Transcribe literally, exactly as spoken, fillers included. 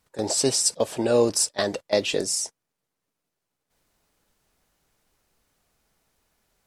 consists of nodes and edges.